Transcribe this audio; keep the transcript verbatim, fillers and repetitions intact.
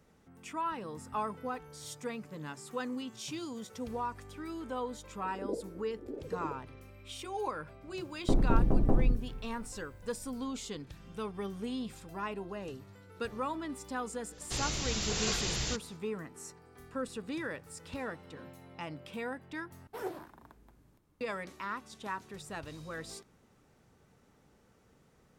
Trials are what strengthen us when we choose to walk through those trials with God. Sure, we wish God would bring the answer, the solution, the relief right away. But Romans tells us suffering produces perseverance, perseverance, character, and character. We are in Acts chapter seven, where